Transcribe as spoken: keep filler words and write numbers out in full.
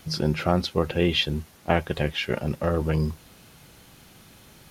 in transportation, architecture and urban